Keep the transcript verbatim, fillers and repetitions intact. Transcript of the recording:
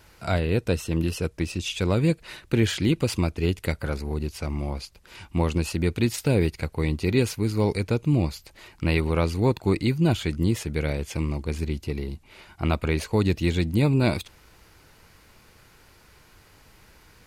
А это семьдесят тысяч человек пришли посмотреть, как разводится мост. Можно себе представить, какой интерес вызвал этот мост. На его разводку и в наши дни собирается много зрителей. Она происходит ежедневно в